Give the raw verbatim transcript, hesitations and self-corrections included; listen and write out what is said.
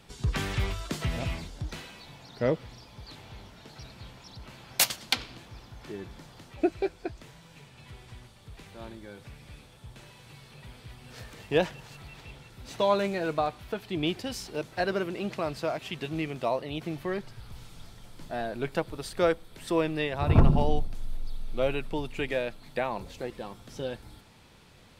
Yeah. Go. Good. Down he goes. Yeah. Starling at about fifty meters, uh, at a bit of an incline, so I actually didn't even dial anything for it. Uh, looked up with a scope, saw him there hiding in a hole, loaded, pulled the trigger, down, straight down. So